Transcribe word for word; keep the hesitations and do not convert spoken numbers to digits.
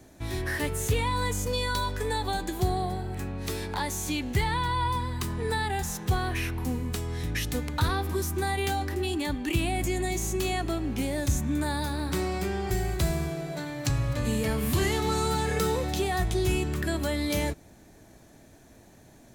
Хотелось не окна во двор, а себя нараспашку, чтоб август нарек меня брединой с небом без дна. Я вымыла руки от липкого лета.